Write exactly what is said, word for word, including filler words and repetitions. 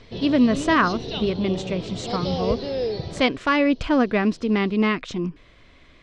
Even the South, the administration's stronghold, sent fiery telegrams demanding action.